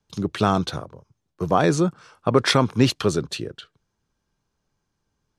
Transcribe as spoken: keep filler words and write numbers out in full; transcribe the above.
geplant habe. Beweise habe Trump nicht präsentiert.